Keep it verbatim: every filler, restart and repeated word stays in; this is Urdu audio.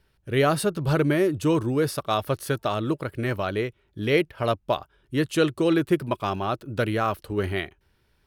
ریاست بھر میں جو روئے ثقافت سے تعلق رکھنے والے لیٹ ہڑپہ یا چلکولیتھک مقامات دریافت ہوئے ہیں۔